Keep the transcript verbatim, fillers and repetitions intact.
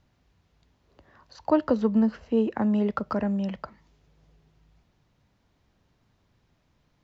сколько зубных фей амелька карамелька